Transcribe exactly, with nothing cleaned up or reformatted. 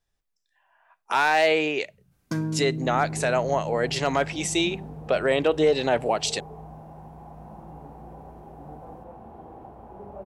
I did not, because I don't want Origin on my P C, but Randall did, and I've watched him.